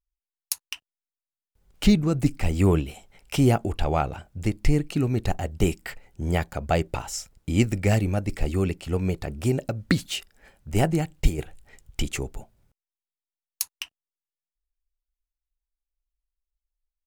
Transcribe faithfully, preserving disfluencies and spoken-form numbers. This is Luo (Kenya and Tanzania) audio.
Kidwa dhi Kayole kia Utawala, dhi tir kilomita adek nyaka bypass. Idh gari madhi Kayole kilomita gin abich. Dhi adhi atir tichopo.